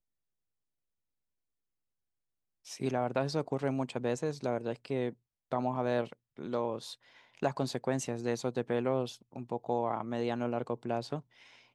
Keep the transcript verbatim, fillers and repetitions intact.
Sí, la verdad eso ocurre muchas veces. La verdad es que vamos a ver los, las consecuencias de esos desvelos un poco a mediano o largo plazo.